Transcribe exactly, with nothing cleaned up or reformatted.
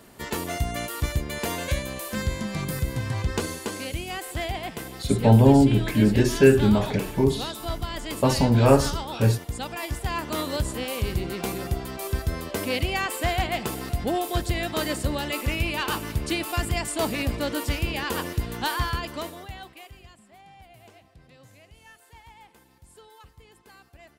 Cependant, depuis le décès de Marc Alphonse, Vincent Grasse reste